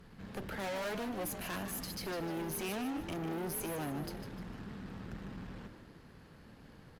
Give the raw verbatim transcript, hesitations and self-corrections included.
The priority was passed to a museum in New Zealand.